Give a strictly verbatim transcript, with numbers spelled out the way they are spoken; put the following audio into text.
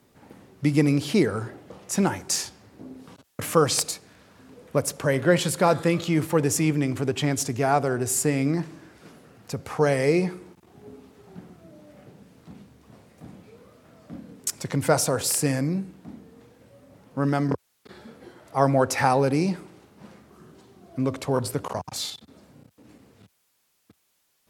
beginning here tonight. But first, let's pray. Gracious God, thank you for this evening, for the chance to gather, to sing, to pray, to confess our sin, remember our mortality, and look towards the cross.